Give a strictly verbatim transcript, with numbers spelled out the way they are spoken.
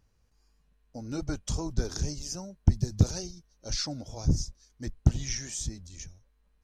Hon nebeut traoù da reiziañ pe da dreiñ a chom c'hoazh, met plijus eo dija.